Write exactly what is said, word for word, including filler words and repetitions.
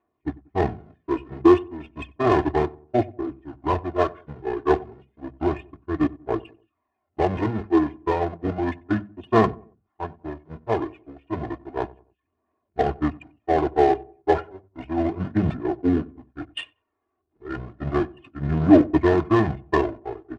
to come as investors despaired about the prospect of rapid action by governments to address the credit crisis. London closed down almost eight percent, Frankfurt and Paris for similar collapses. Markets far apart, Russia, Brazil and India all took hits. The main index in New York, the Dow Jones, fell by eight